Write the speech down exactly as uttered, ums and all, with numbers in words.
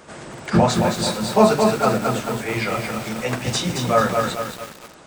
crosswinds. For the development of Asia, the N P T environment